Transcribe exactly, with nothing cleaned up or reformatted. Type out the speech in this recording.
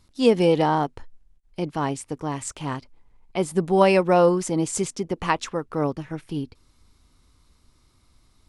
"Give it up," advised the glass cat, as the boy arose and assisted the Patchwork Girl to her feet.